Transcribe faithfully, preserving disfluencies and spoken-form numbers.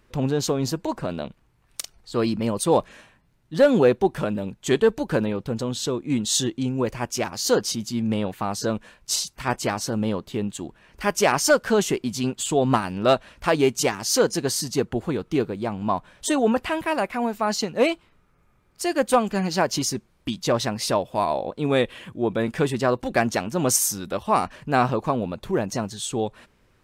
童真受孕是不可能，所以没有错。认为不可能，绝对不可能有童真受孕，是因为他假设奇迹没有发生，他假设没有天主，他假设科学已经说满了，他也假设这个世界不会有第二个样貌。所以我们摊开来看会发现，诶，这个状态下其实比较像笑话哦，因为我们科学家都不敢讲这么死的话，那何况我们突然这样子说。